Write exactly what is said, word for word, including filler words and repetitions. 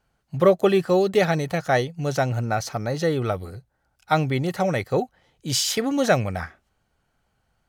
ब्रक'लिखौ देहानि थाखाय मोजां होन्ना सान्नाय जायोब्लाबो आं बेनि थावनायखौ इसेबो मोजां मोना।